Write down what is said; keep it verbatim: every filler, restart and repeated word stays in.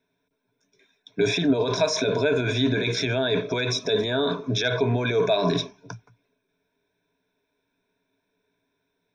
Le film retrace la brève vie de l'écrivain et poète italien Giacomo Leopardi.